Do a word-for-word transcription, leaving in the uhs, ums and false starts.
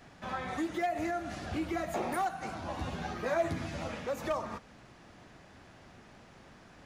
We get him, he gets nothing. Okay? Let's go.